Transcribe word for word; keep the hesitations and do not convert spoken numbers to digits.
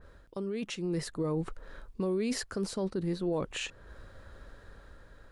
On reaching this grove, Maurice consulted his watch.